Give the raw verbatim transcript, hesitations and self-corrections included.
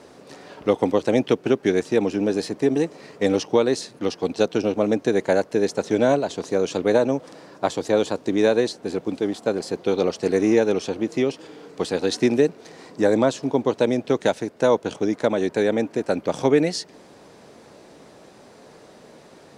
Los comportamientos propios, decíamos, de un mes de septiembre, en los cuales los contratos normalmente de carácter estacional, asociados al verano, asociados a actividades desde el punto de vista del sector de la hostelería, de los servicios, pues se rescinden, y además un comportamiento que afecta o perjudica mayoritariamente tanto a jóvenes